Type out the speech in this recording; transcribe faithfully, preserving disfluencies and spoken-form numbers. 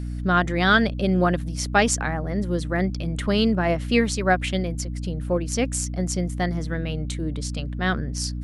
Madrian, in one of the Spice Islands, was rent in twain by a fierce eruption in sixteen forty-six, and since then has remained two distinct mountains.